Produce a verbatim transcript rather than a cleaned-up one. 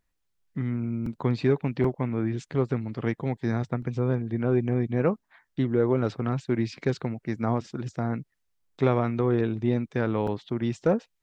Mm, coincido contigo cuando dices que los de Monterrey como que nada están pensando en el dinero, dinero, dinero, y luego en las zonas turísticas como que nada más le están clavando el diente a los turistas